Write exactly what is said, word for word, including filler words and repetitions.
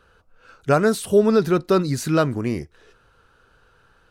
라는 소문을 들었던 이슬람군이